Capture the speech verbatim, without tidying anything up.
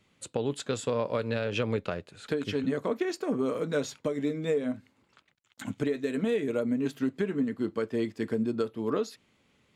Paluckas, o, o ne Žemaitaitis. Tai čia nieko keisto, nes pagrindinė priedermė yra ministrui pirmininkui pateikti kandidatūras.